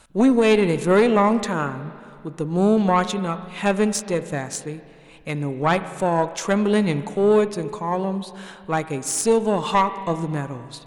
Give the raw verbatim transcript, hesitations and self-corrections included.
We waited a very long time with the moon marching up heaven steadfastly and the white fog trembling in chords and columns like a silver harp of the meadows.